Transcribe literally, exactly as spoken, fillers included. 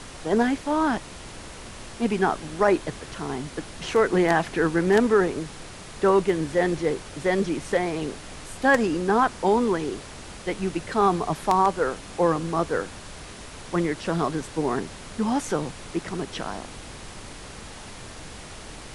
Then I thought, maybe not right at the time, but shortly after, remembering Dogen Zenji, Zenji saying, study not only that you become a father or a mother when your child is born, you also become a child.